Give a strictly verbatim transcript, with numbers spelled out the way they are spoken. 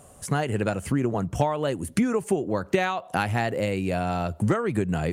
Last night, hit about a three to one parlay. It was beautiful. It worked out. I had a uh, very good night.